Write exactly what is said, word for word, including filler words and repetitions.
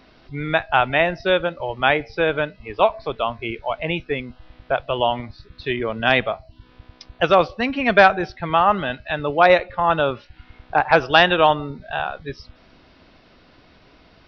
a manservant or maidservant, his ox or donkey, or anything that belongs to your neighbour. As I was thinking about this commandment and the way it kind of uh, has landed on uh, this